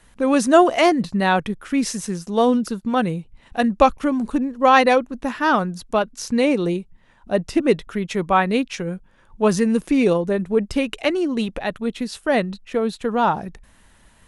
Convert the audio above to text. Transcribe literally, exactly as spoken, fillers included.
There was no end now to Croesus's loans of money, and Buckram couldn't ride out with the hounds, but Snaily, a timid creature by nature, was in the field and would take any leap at which his friend chose to ride.